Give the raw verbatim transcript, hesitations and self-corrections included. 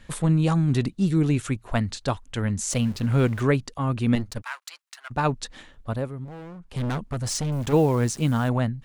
when Young did eagerly frequent Doctor and Saint, and heard great argument about it and about, but evermore came out by the same door as in I went.